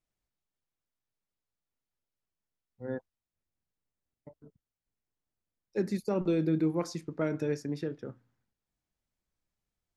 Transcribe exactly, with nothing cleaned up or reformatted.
Ouais. Cette histoire de, de, de voir si je peux pas intéresser Michel, tu vois.